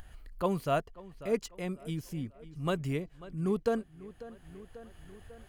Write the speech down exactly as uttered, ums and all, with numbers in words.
कंसात एचएमईसी मध्ये नूतन